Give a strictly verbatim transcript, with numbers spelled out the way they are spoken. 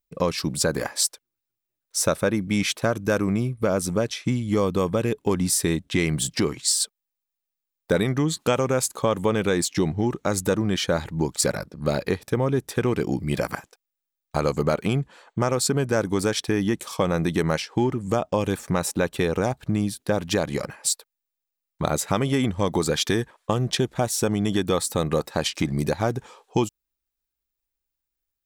آشوب زده است. سفری بیشتر درونی و از وجهی یادآور اولیس جیمز جویس. در این روز قرار است کاروان رئیس جمهور از درون شهر بگذرد و احتمال ترور او می رود. علاوه بر این، مراسم درگذشت یک خواننده مشهور و عارف مسلک رپ نیز در جریان است. و از همه اینها گذشته، آنچه پس زمینه داستان را تشکیل می دهد، حضور